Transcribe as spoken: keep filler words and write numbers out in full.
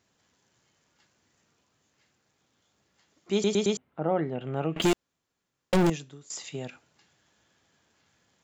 песня роллер на руке между сфер